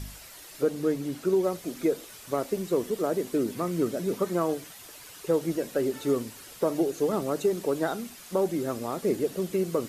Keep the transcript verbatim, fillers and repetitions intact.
Gần mười nghìn ki lô gam phụ kiện và tinh dầu thuốc lá điện tử mang nhiều nhãn hiệu khác nhau. Theo ghi nhận tại hiện trường, toàn bộ số hàng hóa trên có nhãn, bao bì hàng hóa thể hiện thông tin bằng